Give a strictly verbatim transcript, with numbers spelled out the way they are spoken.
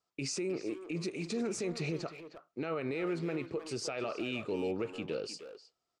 he seems he, he he doesn't seem to hit nowhere near as many putts as say like Eagle or Ricky does.